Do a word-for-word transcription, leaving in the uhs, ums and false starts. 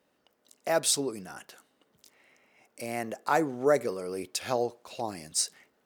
Absolutely not. And I regularly tell clients,